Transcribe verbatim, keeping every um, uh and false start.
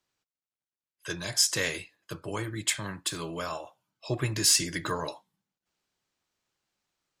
The next day, the boy returned to the well, hoping to see the girl.